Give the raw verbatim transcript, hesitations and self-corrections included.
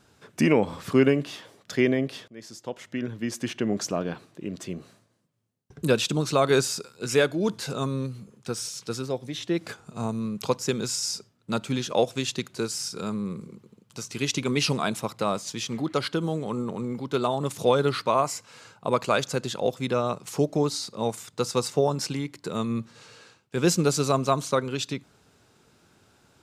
Dino, Frühling, Training, nächstes Topspiel. Wie ist die Stimmungslage im Team? Ja, die Stimmungslage ist sehr gut. Das, das ist auch wichtig. Trotzdem ist natürlich auch wichtig, dass, dass die richtige Mischung einfach da ist zwischen guter Stimmung und, und gute Laune, Freude, Spaß, aber gleichzeitig auch wieder Fokus auf das, was vor uns liegt. Wir wissen, dass es am Samstag ein richtig